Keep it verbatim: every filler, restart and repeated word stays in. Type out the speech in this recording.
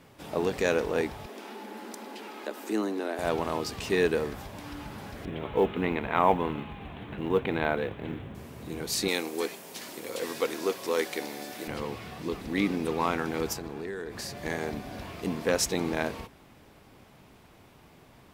I look at it like that feeling that I had when I was a kid of, you know, opening an album and looking at it and, you know, seeing what, you know, everybody looked like and, you know, look, reading the liner notes and the lyrics and investing that